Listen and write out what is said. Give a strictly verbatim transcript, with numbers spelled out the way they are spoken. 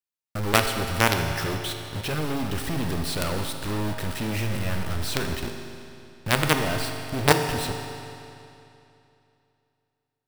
unless with veteran troops, generally defeated themselves through confusion and uncertainty. Nevertheless, he hoped to support